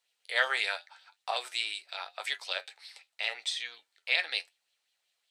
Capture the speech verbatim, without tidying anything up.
area of the uh, of your clip and to animate